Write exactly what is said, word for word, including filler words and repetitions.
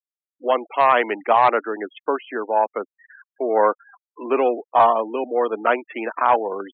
one time in Ghana during his first year of office for little uh, little more than nineteen hours